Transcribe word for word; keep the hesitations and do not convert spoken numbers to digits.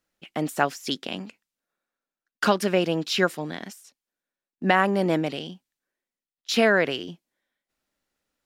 and self-seeking, cultivating cheerfulness, magnanimity, charity,